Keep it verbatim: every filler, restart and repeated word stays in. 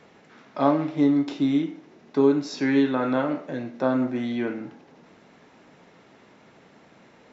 Ang Hin Kee Tun Sri Lanang and Tan Biyun